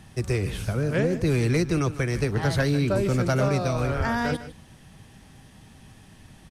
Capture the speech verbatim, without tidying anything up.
P N T, ¿sabes? ¿Eh? Léete, léete unos P N T, que estás ahí justo en una talabrita hoy.